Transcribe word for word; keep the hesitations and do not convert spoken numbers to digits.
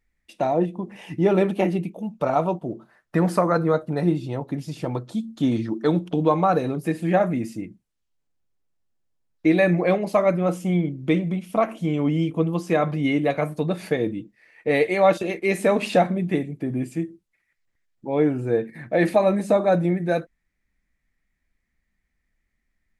nostálgico. E eu lembro que a gente comprava, pô. Tem um salgadinho aqui na região que ele se chama Que Queijo. É um todo amarelo. Não sei se tu já visse. Ele é, mu- é um salgadinho assim, bem, bem fraquinho. E quando você abre ele, a casa toda fede. É, eu acho e- esse é o charme dele, entendeu? Esse- Pois é. Aí falando em salgadinho, me dá.